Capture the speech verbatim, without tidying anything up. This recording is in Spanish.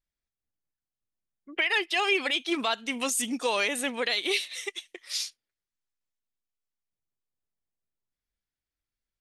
Pero yo vi Breaking Bad tipo cinco veces por ahí.